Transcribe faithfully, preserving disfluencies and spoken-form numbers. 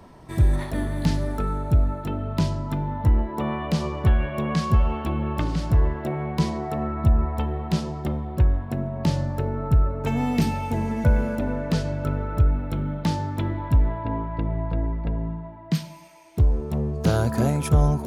打开窗户